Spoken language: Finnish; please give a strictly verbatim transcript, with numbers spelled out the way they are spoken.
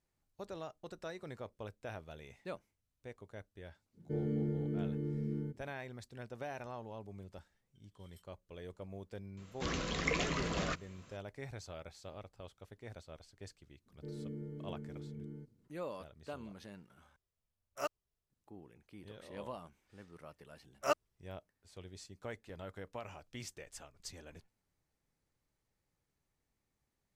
Otella, otetaan ikonikappale tähän väliin. Joo. Pekko Käppi ja K O O L. Tänään ilmestyneeltä Väärä laulualbumilta ikonikappale, joka muuten voitin täällä Kehräsaaressa, Arthouse Cafe Kehräsaaressa keskiviikkona tuossa alakerrassa nyt. Joo, täällä, tämmöisen kuulin. Kiitoksia Joo. vaan levyraatilaisille. Ja se oli vissiin kaikkien aikojen parhaat pisteet saanut siellä nyt.